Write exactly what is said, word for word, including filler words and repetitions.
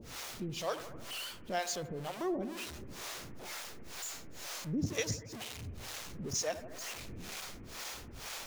In short, to answer for number one, this is the set